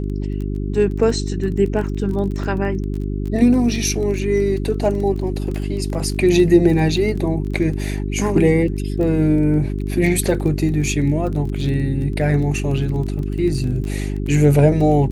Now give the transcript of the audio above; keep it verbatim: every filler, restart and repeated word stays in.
de poste, de département de travail? Et non, j'ai changé totalement d'entreprise parce que j'ai déménagé, donc heu, je Ah oui. voulais être, heu, juste à côté de chez moi, donc j'ai carrément changé d'entreprise, heu, je veux vraiment